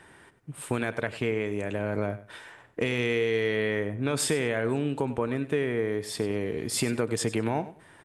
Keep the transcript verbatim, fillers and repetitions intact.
Fue una tragedia, la verdad. Eh, no sé, algún componente se, siento que se quemó.